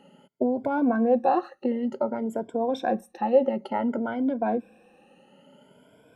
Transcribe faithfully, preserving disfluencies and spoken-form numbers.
Obermangelbach gilt organisatorisch als Teil der Kerngemeinde Waldburg.